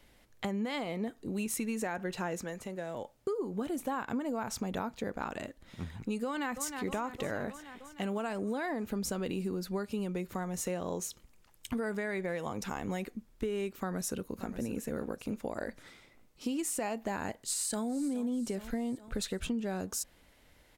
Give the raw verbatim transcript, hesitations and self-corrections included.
And then we see these advertisements and go, ooh, what is that? I'm going to go ask my doctor about it. Mm-hmm. And you go and ask your doctor. And what I learned from somebody who was working in big pharma sales for a very, very long time, like big pharmaceutical companies they were working for, he said that so many different prescription drugs